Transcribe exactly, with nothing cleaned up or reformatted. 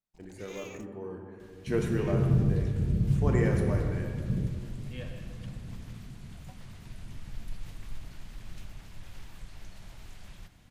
And he said a lot of people are just realizing today. Funny ass white man. Yeah.